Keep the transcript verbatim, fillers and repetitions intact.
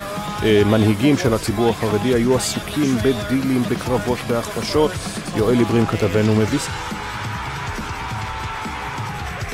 מנהיגים של הציבור החרדי היו עסוקים בדילים, בקרבות, בהכפשות. יואל ליברין כתבנו מביס